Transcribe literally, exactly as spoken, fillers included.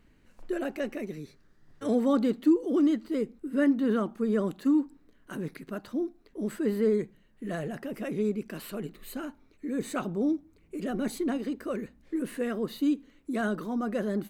de la quincaillerie. On vendait tout, on était vingt-deux employés en tout, avec les patrons. On faisait la, la quincaillerie, les cassoles et tout ça, le charbon et la machine agricole. Le fer aussi, il y a un grand magasin